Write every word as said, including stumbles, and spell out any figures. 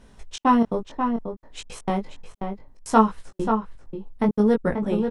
Child, child, she said, she said, softly, softly, and deliberately,